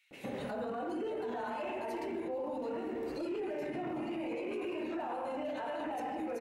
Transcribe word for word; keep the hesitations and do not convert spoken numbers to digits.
அங்க வந்து அந்த அறையை அழைச்சிட்டு போகும்போது